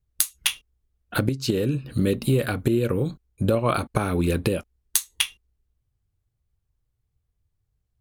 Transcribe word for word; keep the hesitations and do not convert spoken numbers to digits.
Abicel med iye abiro doko apar wiye adek.